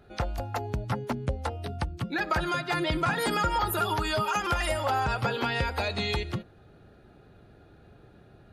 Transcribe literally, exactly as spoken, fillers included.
Ne balma jani balima mozo uyo amayewa balma yakadi